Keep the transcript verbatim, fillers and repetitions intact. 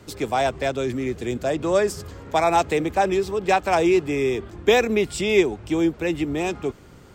que vai até dois mil e trinta e dois, o Paraná tem mecanismo de atrair, de permitir que o empreendimento